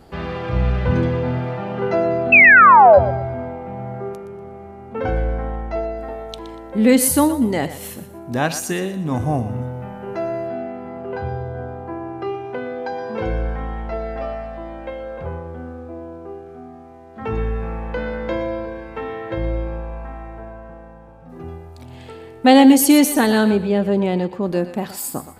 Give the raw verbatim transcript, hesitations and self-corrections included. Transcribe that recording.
Leçon neuf. درس نهم. Madame, Monsieur, salam et bienvenue à nos cours de persan.